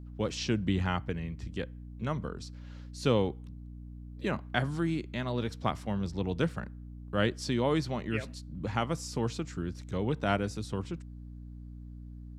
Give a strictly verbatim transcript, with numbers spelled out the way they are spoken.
what should be happening to get numbers. So, you know, every analytics platform is a little different, right? So you always want your yep. have a source of truth, go with that as a source of truth.